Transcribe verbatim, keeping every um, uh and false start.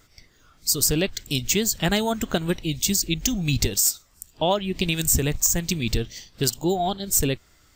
So select inches, and I want to convert inches into meters, or you can even select centimeter. Just go on and select